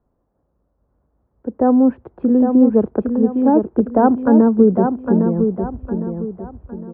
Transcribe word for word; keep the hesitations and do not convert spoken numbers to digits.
Потому что телевизор подключать, и там она выдаст тебе.